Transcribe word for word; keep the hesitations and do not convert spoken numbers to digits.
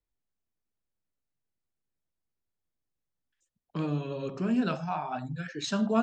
呃，专业的话应该是相关